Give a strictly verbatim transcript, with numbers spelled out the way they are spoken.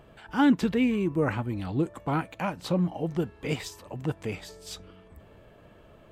And today we're having a look back at some of the best of the fests.